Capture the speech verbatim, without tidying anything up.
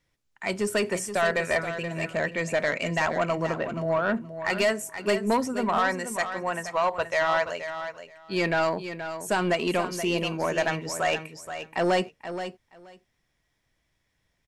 I just like the start like the of start everything of and the characters that are in that one a little bit more. more. I guess I like guess, most of them like, are in the second one as well, but there are like, like you know, you know some that you don't see anymore that I'm just like I like I like I like